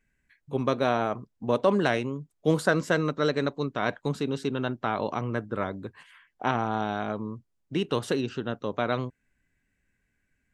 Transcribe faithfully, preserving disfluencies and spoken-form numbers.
Kumbaga, bottom line, kung saan-saan na talaga napunta at kung sino-sino ng tao ang na-drag um, dito sa issue na to. Parang